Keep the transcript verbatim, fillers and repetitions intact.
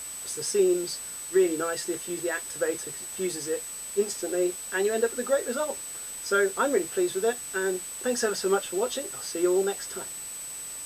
the seams really nicely if you use the activator, because it fuses it instantly and you end up with a great result. So I'm really pleased with it, and thanks ever so much for watching. I'll see you all next time.